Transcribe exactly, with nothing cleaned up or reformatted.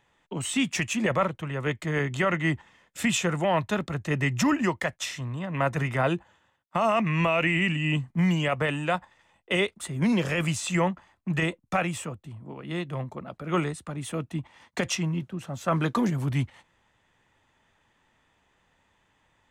Aussi, Cecilia Bartoli avec euh, Gheorghi Fischer vont interpréter de Giulio Caccini, un madrigal, Amarilli, mia bella, et c'est une révision de Parisotti. Vous voyez, donc on a Pergolesi, Parisotti, Caccini, tous ensemble, comme je vous dis.